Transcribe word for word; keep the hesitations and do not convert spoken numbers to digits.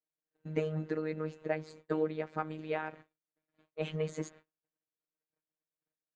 dentro de nuestra historia familiar. Es necesario